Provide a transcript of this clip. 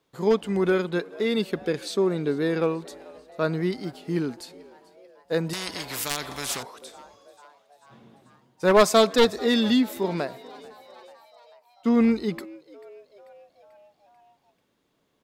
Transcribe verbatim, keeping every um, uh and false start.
grootmoeder de enige persoon in de wereld van wie ik hield en die ik vaak bezocht. Zij was altijd heel lief voor mij. Toen ik